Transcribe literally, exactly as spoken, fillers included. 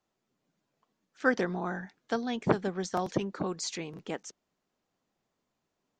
Furthermore, the length of the resulting code stream gets